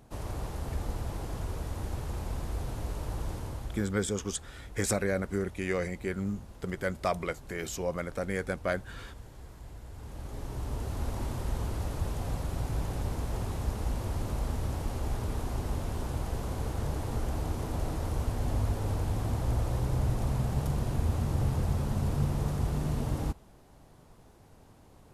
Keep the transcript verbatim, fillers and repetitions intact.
Esimerkiksi joskus Hesari aina pyrkii joihinkin, että miten tablettiin suomennetaan niin eteenpäin.